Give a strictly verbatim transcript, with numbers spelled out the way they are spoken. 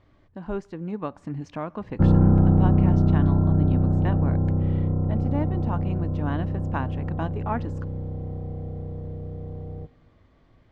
the host of New Books in Historical Fiction, a podcast channel on the New Books Network. And today I've been talking with Joanna Fitzpatrick about the Artist